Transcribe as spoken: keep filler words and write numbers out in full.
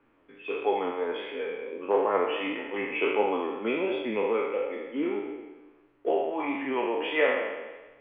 επόμενες εβδομάδες ή τους επόμενους μήνες στην Οδό Ευταπηργίου, όπου η φιλοδοξία